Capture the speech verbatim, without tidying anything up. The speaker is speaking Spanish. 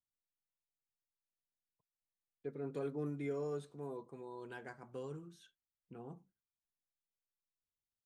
De pronto algún dios como, como Nagaborus, ¿no?